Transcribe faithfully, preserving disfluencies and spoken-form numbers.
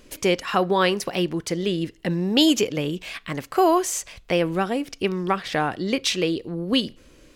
Her wines were able to leave immediately, and of course, they arrived in Russia literally weeks